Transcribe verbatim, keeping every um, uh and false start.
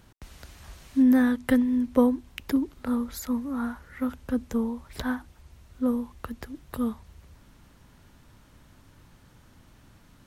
Na kan bawmh duh lo zong ah rak ka daw hlah law ka duh ko.